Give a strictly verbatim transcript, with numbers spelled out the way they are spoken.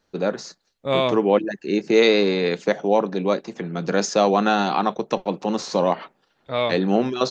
في درس. قلت له اه. بقول لك ايه، في في حوار دلوقتي في المدرسه، وانا انا كنت غلطان الصراحه. اه. المهم